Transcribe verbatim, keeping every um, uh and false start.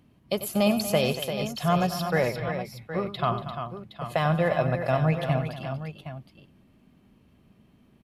Its namesake is Thomas Sprigg, Bouton, the founder of Montgomery County.